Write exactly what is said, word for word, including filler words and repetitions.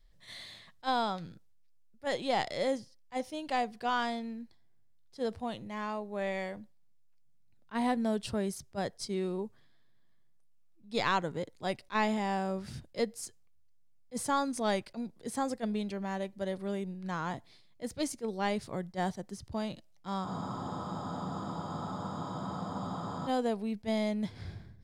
um, but yeah, it's, I think I've gotten to the point now where I have no choice but to get out of it. Like I have, it's, it sounds like, it sounds like I'm being dramatic, but it really not. It's basically life or death at this point. Um, I know that we've been